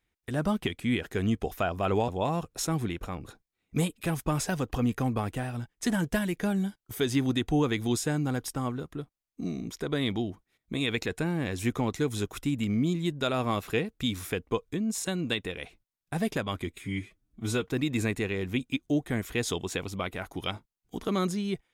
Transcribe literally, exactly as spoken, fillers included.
La Banque Q est reconnue pour faire valoir sans vous les prendre. Mais quand vous pensez à votre premier compte bancaire, tu sais, dans le temps à l'école, là, vous faisiez vos dépôts avec vos scènes dans la petite enveloppe. Là. Hum, c'était bien beau. Mais avec le temps, ce vieux compte-là vous a coûté des milliers de dollars en frais, puis vous ne faites pas une scène d'intérêt. Avec la Banque Q, vous obtenez des intérêts élevés et aucun frais sur vos services bancaires courants. Autrement dit,